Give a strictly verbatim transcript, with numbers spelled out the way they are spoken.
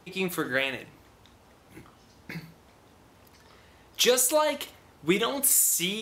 taking for granted. Just like we don't see